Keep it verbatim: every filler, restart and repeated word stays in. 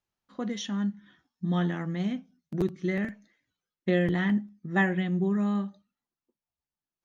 خودشان مالارمه، بودلر، ورلن و رمبو را